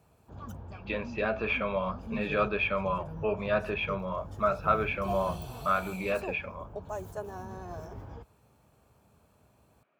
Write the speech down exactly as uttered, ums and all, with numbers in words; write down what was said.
جنسیت شما، نژاد شما، قومیت شما، مذهب شما، معلولیت شما.